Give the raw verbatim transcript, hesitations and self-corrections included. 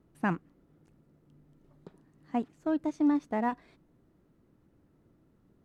さん。はい、そういたしましたら、